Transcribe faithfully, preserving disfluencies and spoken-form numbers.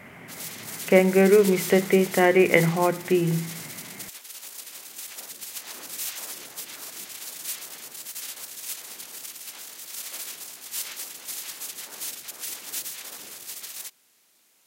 Kangaroo, Mister Teh Tarik and Horti.